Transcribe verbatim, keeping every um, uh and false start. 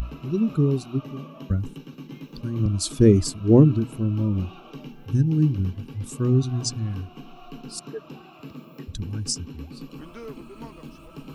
The little girl's lukewarm breath, playing on his face, warmed it for a moment, then lingered and froze in his hair, stiffening into icicles.